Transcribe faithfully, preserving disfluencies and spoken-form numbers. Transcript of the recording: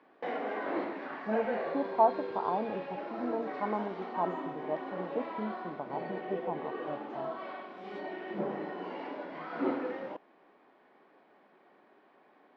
Musiziert heute vor allem in verschiedenen kammermusikalischen Besetzungen bis hin zum breiten Opernorchester.